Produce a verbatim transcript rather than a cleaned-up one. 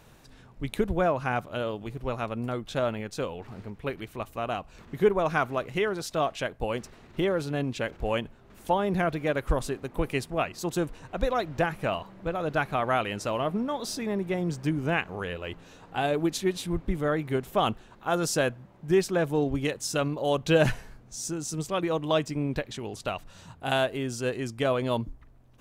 We could well have uh, we could well have a no turning at all and completely fluff that up. We could well have, like, here is a start checkpoint, here is an end checkpoint, find how to get across it the quickest way. Sort of a bit like Dakar, a bit like the Dakar Rally and so on. I've not seen any games do that, really, uh, which, which would be very good fun. As I said, this level we get some odd, uh, some slightly odd lighting textual stuff uh, is, uh, is going on.